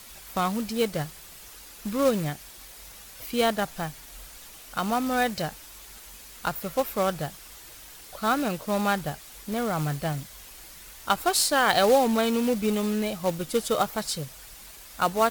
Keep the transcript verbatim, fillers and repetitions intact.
fa hodie da bronya fiadapa amamreda afefofroda kwame nkromada ne Ramadan afasha ewo oman no mu binom ne hobechocho afache abo